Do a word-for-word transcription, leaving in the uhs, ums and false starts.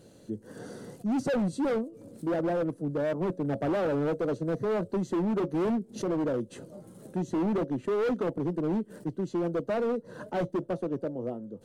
Y esa visión, voy a hablar del fundador nuestro, una palabra del Alto Nacional General, estoy seguro que él ya lo hubiera hecho. Estoy seguro que yo hoy, como presidente de la U I, estoy llegando tarde a este paso que estamos dando.